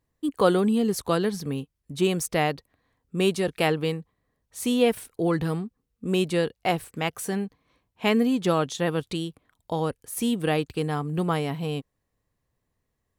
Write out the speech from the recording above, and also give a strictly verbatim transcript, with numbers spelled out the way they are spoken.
Colonial scholars میں James Tod, major کالوin، C F اولڈہم، major F میکسن، Henry George ریورٹی اور save right کے نام نمایاں ہیں۔